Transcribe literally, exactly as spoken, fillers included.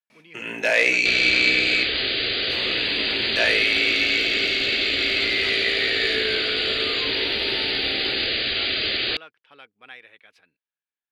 थलग बनाइरहेका छन्।